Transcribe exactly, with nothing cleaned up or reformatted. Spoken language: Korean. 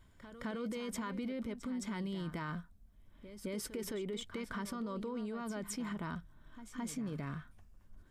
가로되 자비를 베푼 자니이다. 예수께서 이르시되 가서 너도 이와 같이 하라 하시니라.